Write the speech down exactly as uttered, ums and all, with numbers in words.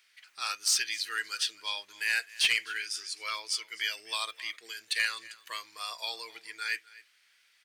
Uh, the city's very much involved in that. Chamber is as well. So it's going to be a lot of people in town from uh, all over the United